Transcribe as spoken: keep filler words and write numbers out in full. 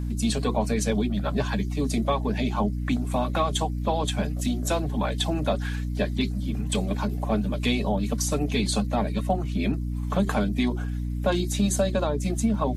指出到國際社會面臨一系列挑戰，包括氣候變化加速、多場戰爭同埋衝突、日益嚴重嘅貧困同埋饑餓，以及新技術帶嚟嘅風險。佢強調，第二次世界大戰之後，